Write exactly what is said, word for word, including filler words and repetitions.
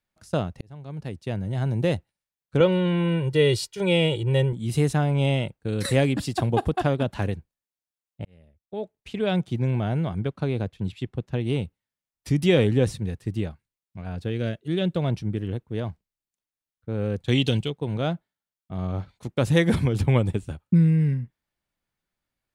박사, 대성감은 다 있지 않느냐 하는데 그런 이제 시중에 있는 이 세상의 그 대학 입시 정보 포털과 다른 예, 꼭 필요한 기능만 완벽하게 갖춘 입시 포털이 드디어 열렸습니다. 드디어 아, 저희가 일 년 동안 준비를 했고요. 그 저희 돈 조금과 어, 국가 세금을 동원해서 음.